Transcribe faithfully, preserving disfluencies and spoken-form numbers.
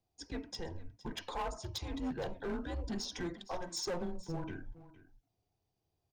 Skipton, which constituted an urban district on its southern border.